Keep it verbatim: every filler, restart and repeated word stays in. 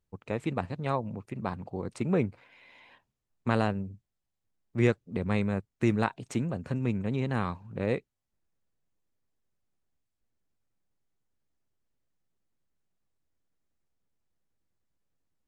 một cái phiên bản khác nhau, một phiên bản của chính mình, mà là việc để mày mà tìm lại chính bản thân mình nó như thế nào đấy.